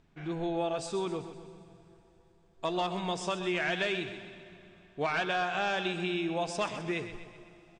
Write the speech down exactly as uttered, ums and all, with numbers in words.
عبده ورسوله اللهم صل عليه وعلى آله وصحبه